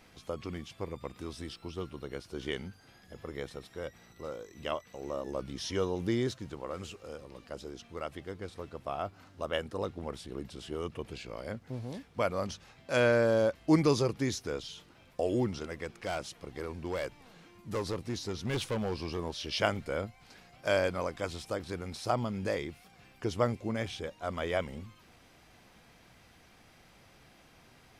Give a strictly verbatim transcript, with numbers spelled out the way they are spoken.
als Estats Units per repartir els discos de tota aquesta gent, eh, perquè saps que la, hi ha l'edició del disc i llavors eh, la casa discogràfica que és la que fa la venda, la comercialització de tot això. Eh? Uh-huh. Bueno, doncs, eh, un dels artistes, o uns en aquest cas, perquè era un duet, dels artistes més famosos en els seixanta, eh, en la casa Stax eren Sam and Dave, que es van conèixer a Miami,